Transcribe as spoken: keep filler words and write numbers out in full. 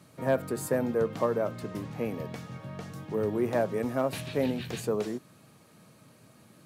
have to send their part out to be painted, where we have in-house painting facilities.